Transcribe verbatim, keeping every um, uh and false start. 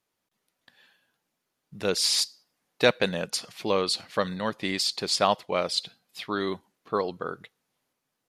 The Stepenitz flows from northeast to southwest through Perleberg.